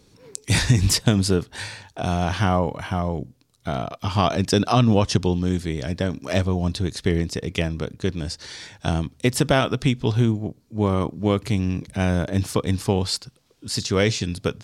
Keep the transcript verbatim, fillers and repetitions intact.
in terms of uh, how how uh, hard, it's an unwatchable movie. I don't ever want to experience it again. But goodness, um, it's about the people who were working uh, in enforced situations, but